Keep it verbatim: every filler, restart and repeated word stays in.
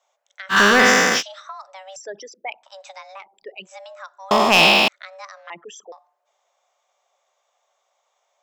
Afterwards, she hauled the researchers back into the lab to examine her own okay. under a microscope.